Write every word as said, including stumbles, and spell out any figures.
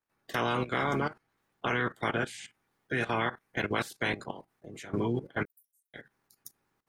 Telangana, Andhra Pradesh, Bihar, and West Bengal, and Jammu and Kashmir.